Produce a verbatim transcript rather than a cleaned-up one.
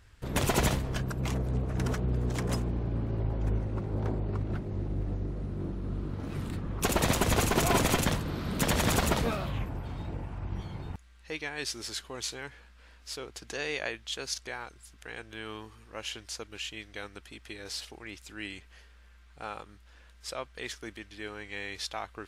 Hey guys, this is Corsair. So today I just got the brand new Russian submachine gun, the P P S forty-three. Um, so I'll basically be doing a stock review